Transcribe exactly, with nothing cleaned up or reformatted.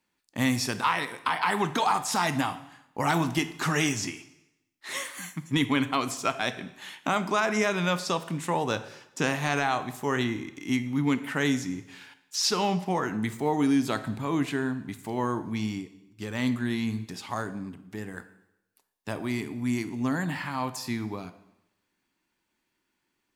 And he said, I, I, I will go outside now, or I will get crazy. And he went outside. And I'm glad he had enough self-control to, to head out before he, he we went crazy. So important before we lose our composure, before we get angry, disheartened, bitter, that we we learn how to uh,